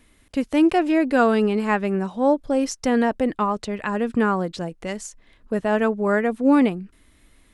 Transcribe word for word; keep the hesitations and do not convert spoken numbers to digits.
To think of your going and having the whole place done up and altered out of knowledge like this, without a word of warning.